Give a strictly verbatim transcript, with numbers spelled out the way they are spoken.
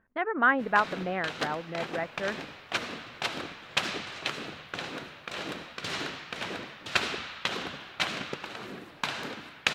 Never mind about the mare, growled Ned Rector.